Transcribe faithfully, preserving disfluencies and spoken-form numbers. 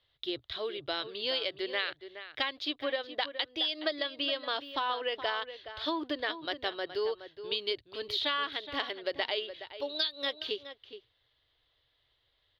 ꯀꯦꯕ ꯊꯧꯔꯤꯕ ꯃꯤꯑꯣꯏ ꯑꯗꯨꯅ ꯀꯥꯟꯆꯤꯄꯨꯔꯝꯗ ꯑꯇꯦꯟꯕ ꯂꯝꯕꯤ ꯑꯃ ꯐꯥꯎꯔꯒ ꯊꯧꯗꯨꯅ ꯃꯇꯝ ꯑꯗꯨ ꯃꯤꯅꯤꯠ ꯀꯨꯟꯊ꯭ꯔꯥ ꯍꯟꯊꯍꯟꯕꯗ ꯑꯩ ꯄꯨꯡꯉꯛ ꯉꯛꯈꯤ꯫